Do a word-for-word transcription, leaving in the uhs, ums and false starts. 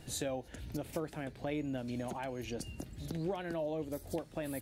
So the first time I played in them, you know, I was just running all over the court playing like